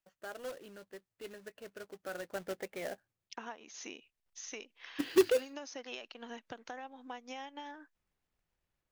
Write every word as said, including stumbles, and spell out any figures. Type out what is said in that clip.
gastarlo y no te tienes de qué preocupar de cuánto te queda. Ay, sí, sí. Qué lindo sería que nos despertáramos mañana